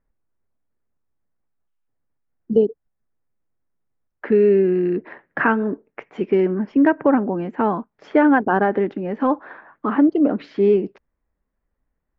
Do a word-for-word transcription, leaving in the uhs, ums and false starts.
네. 그 강 그 지금 싱가포르 항공에서 취향한 나라들 중에서 어 한두 명씩